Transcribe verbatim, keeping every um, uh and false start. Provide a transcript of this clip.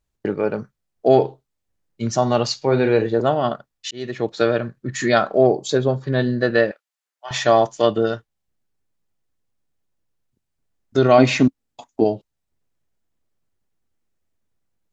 Varım. O insanlara spoiler vereceğiz ama şeyi de çok severim. Üçü yani o sezon finalinde de aşağı atladı. The Russian Basketball.